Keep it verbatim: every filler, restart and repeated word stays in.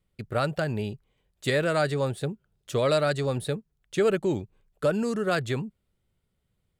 ఈ ప్రాంతాన్ని చేర రాజవంశం, చోళ రాజవంశం, చివరకు కన్నూరు రాజ్యం